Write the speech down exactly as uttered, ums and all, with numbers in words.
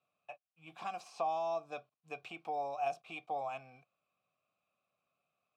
you kind of saw the the people as people, and